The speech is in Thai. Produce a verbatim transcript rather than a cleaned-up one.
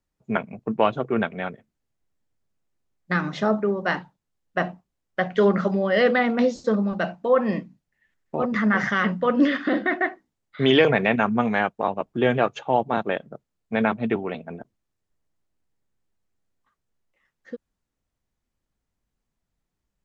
หนังคุณปอชอบดูหนังแนวไหนหนังชอบดูแบบแบบแบบโจรขโมยเอ้ยไม่ไม่ใช่โจรขโมยแบบปล้นปล้นธนาคารปล้น มีเรื่องไหนแนะนำบ้างไหมครับปอแบบเรื่องที่เราชอบมากเลยแบบแนะนำให้ดูอะไรอย่างนั้นนะ